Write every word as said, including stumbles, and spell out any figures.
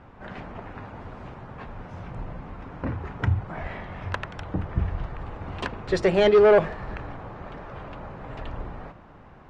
Just a handy little